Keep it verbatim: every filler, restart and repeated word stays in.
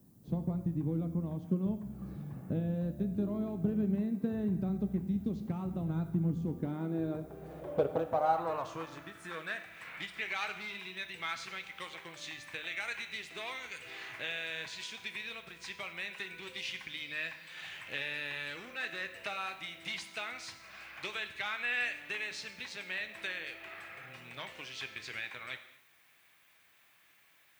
So quanti di voi la conoscono. Eh, tenterò brevemente, intanto che Tito scalda un attimo il suo cane per prepararlo alla sua esibizione, di spiegarvi in linea di massima in che cosa consiste. Le gare di Disc Dog eh, si suddividono principalmente in due discipline. Eh, una è detta di distance, dove il cane deve semplicemente, non così semplicemente, non è